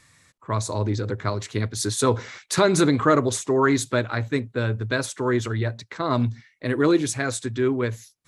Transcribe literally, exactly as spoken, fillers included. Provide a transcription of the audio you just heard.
across all these other college campuses. So tons of incredible stories, but I think the, the best stories are yet to come. And it really just has to do with